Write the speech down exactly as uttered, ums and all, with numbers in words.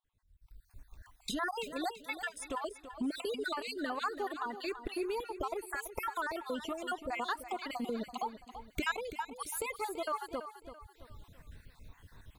જ્યારે electrical stores નવી નવા ઘર માટે પ્રીમિયમ પર સસ્તા માલ વેચવાનો પ્રયાસ કરી રહ્યો હતો ત્યારે ગુસ્સે થઈ ગયો હતો.